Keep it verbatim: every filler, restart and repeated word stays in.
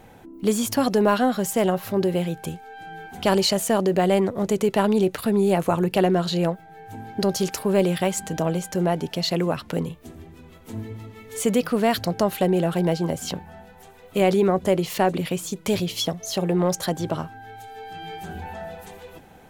Les histoires de marins recèlent un fond de vérité, car les chasseurs de baleines ont été parmi les premiers à voir le calamar géant, dont ils trouvaient les restes dans l'estomac des cachalots harponnés. Ces découvertes ont enflammé leur imagination et alimentaient les fables et récits terrifiants sur le monstre à dix bras.